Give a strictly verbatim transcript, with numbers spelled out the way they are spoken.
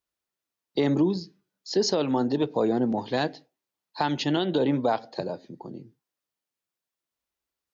امروز سه سال مانده به پایان مهلت همچنان داریم وقت تلف می‌کنیم.